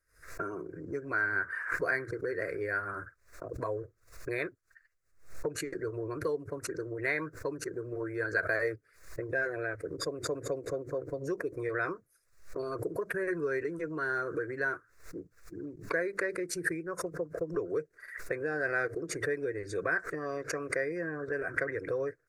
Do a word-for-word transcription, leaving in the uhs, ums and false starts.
uh, nhưng mà vợ anh thì với lại uh, bầu nghén, không chịu được mùi mắm tôm, không chịu được mùi nem, không chịu được mùi uh, giả cày, thành ra là, là cũng không không không không không không giúp được nhiều lắm. Uh, cũng có thuê người đấy, nhưng mà bởi vì là cái cái cái chi phí nó không không không đủ ấy, thành ra là, là cũng chỉ thuê người để rửa bát uh, trong cái uh, giai đoạn cao điểm thôi.